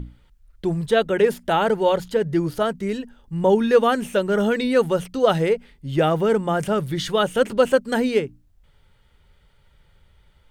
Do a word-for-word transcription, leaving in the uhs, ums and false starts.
तुमच्याकडे स्टार वॉर्सच्या दिवसांतील मौल्यवान संग्रहणीय वस्तू आहे यावर माझा विश्वासच बसत नाहीये.